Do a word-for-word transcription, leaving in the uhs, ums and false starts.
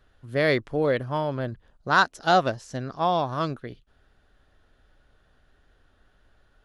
Very poor at home, and lots of us, and all hungry.